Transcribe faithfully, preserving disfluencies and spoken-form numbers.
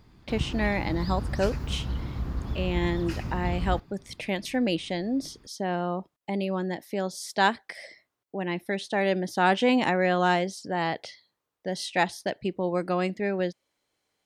Practitioner and a health coach, and I help with transformations. So anyone that feels stuck, when I first started massaging, I realized that the stress that people were going through was